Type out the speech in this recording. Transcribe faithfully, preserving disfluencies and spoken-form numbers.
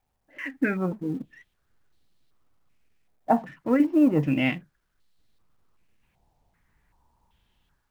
うんうんうん。あ、美味しいですね。